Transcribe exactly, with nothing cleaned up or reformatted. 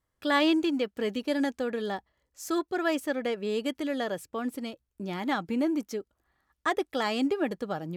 ക്ലയൻറിൻറെ പ്രതികരണത്തോടുള്ള സൂപ്പർവൈസറുടെ വേഗത്തിലുള്ള റെസ്പോൺസിനെ ഞാൻ അഭിനന്ദിച്ചു, അത് ക്ലയൻറും എടുത്തു പറഞ്ഞു.